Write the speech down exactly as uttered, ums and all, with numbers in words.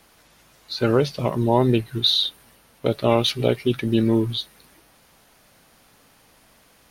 The rest are more ambiguous, but are also likely to be moves.